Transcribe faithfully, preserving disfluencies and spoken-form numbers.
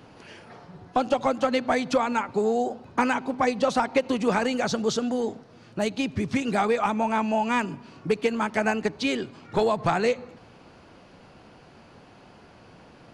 Konco-koncone Pak Ijo anakku, anakku Pak Ijo sakit tujuh hari nggak sembuh-sembuh. Nah iki bibi nggawe among-amongan, bikin makanan kecil, gawa balik